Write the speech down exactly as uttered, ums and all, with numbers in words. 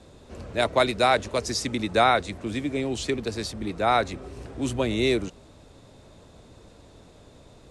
né, a qualidade, com acessibilidade, inclusive ganhou o selo de acessibilidade, os banheiros.